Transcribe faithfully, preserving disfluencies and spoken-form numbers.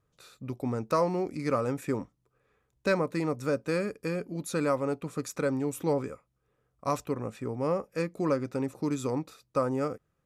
документално-игрален филм. Темата и на двете е оцеляването в екстремни условия. Автор на филма е колегата ни в Хоризонт, Таня